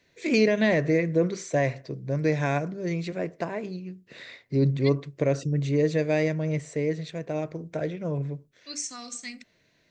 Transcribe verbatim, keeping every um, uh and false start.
Vira, né? de- Dando certo, dando errado, a gente vai estar aí. E o de outro próximo dia já vai amanhecer, a gente vai estar lá pra lutar de novo. O sol sempre.